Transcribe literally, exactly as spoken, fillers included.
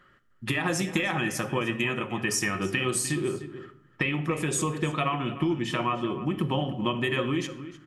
guerras internas, sacou? Ali dentro acontecendo. Eu tenho, eu tenho um professor que tem um canal no YouTube chamado, muito bom, o nome dele é Luiz,